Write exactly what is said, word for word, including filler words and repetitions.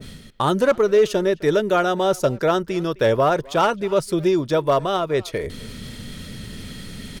આંધ્ર પ્રદેશ અને તેલંગાણામાં સંક્રાંતિનો તહેવાર ચાર દિવસ સુધી ઉજવવામાં આવે છે.